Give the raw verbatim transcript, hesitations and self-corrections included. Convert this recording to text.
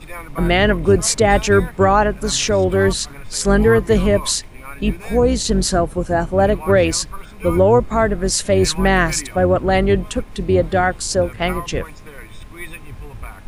A man of good stature, broad at the shoulders, slender at the hips, he poised himself with athletic grace, the lower part of his face masked by what Lanyard took to be a dark silk handkerchief.